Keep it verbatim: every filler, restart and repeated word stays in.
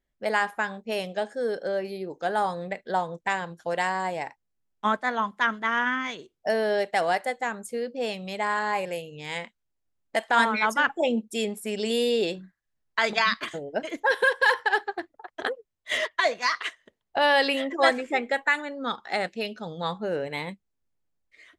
เวลาฟังเพลงก็คือเอออยู่ๆก็ร้องร้องตามเขาได้อ่ะอ๋อแต่ร้องตามได้เออแต่ว่าจะจำชื่อเพลงไม่ได้อะไรอย่างเงี้ยแต่ตอ๋ออนเนี้ยแล้วแบบชอบเพลงจีนซีรีส์อะไรกะ เออ อะไรกะเออลิงโทแล้วนดิฉันก็ตั้งเป็นหมอเออเพลงของหมอเหอนะ